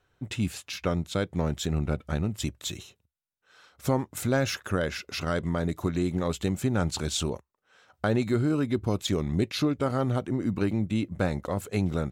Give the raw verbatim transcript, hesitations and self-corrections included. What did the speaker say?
Tiefststand seit neunzehnhunderteinundsiebzig. Vom Flash-Crash schreiben meine Kollegen aus dem Finanzressort. Eine gehörige Portion Mitschuld daran hat im Übrigen die Bank of England.